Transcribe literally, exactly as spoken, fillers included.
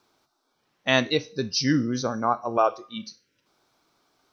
And if the Jews are not allowed to eat